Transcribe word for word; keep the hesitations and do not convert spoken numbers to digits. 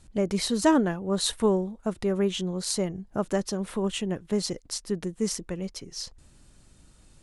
Lady Susanna was full of the original sin of that unfortunate visit to the Disabilities.